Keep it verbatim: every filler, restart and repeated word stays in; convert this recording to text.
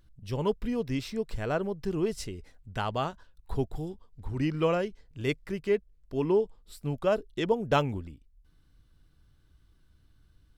জনপ্রিয় দেশীয় খেলার মধ্যে রয়েছে দাবা, খো খো, ঘুড়ির লড়াই, লেগ ক্রিকেট, পোলো, স্নুকার এবং ডাংগুলি।